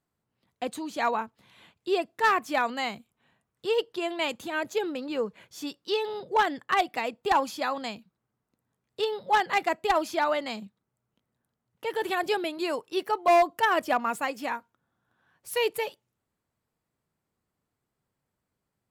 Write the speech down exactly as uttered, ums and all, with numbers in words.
会取消啊！伊的驾照呢，已经呢，听众朋友是永远爱甲伊吊销呢，永远爱甲吊销的呢。结果听众朋友，伊阁无驾照嘛驶车，所以这